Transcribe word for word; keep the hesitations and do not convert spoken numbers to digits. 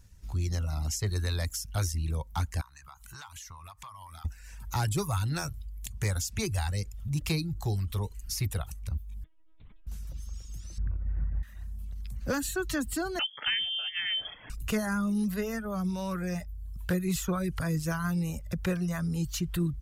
qui nella sede dell'ex asilo a Caneva. Lascio la parola a Giovanna per spiegare di che incontro si tratta. L'associazione, che ha un vero amore per i suoi paesani e per gli amici tutti,